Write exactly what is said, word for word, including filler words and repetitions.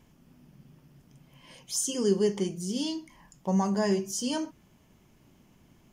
Силы в этот день помогают тем,